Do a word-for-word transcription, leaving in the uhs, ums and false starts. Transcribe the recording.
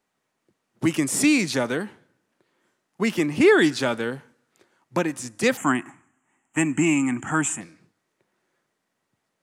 We can see each other. We can hear each other, but it's different than being in person.